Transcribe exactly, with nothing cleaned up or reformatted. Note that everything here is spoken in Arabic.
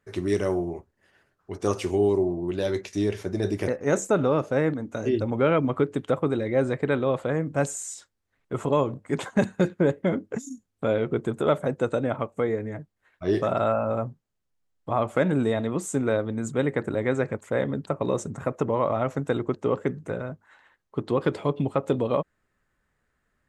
كبيره و... وثلاث شهور ولعب كتير، فالدنيا دي كانت يا اسطى اللي هو فاهم، انت انت ايه. مجرد ما كنت بتاخد الاجازه كده اللي هو فاهم، بس افراج كده فاهم؟ فكنت بتبقى في حته تانية حرفيا يعني. ف حقيقة. وحرفيا اللي يعني بص، اللي بالنسبه لي كانت الاجازه كانت فاهم، انت خلاص انت خدت براءه، عارف انت اللي كنت واخد، كنت واخد حكم وخدت البراءه.